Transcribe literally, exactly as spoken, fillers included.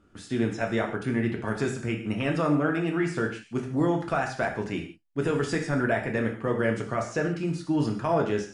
Students have the opportunity to participate in hands-on learning and research with world-class faculty. With over six hundred academic programs across seventeen schools and colleges,